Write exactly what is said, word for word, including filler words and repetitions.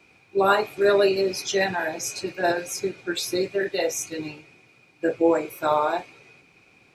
Life really is generous to those who pursue their destiny, the boy thought.